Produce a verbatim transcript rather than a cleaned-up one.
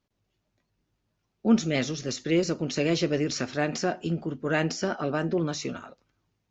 Uns mesos després aconsegueix evadir-se a França incorporant-se al bàndol nacional.